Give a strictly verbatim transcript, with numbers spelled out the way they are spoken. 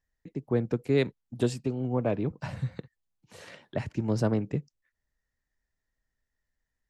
te cuento que yo sí tengo un horario, lastimosamente.